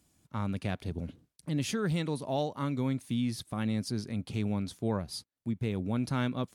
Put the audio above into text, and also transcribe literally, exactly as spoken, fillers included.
on the cap table. And Assure handles all ongoing fees, finances, and K ones for us. We pay a one-time upfront